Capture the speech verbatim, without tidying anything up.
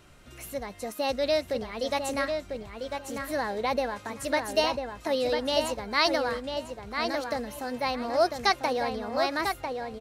X が女性グループにありがちな、実は裏ではバチバチでというイメージがないのは、この人の存在も大きかったように思えます。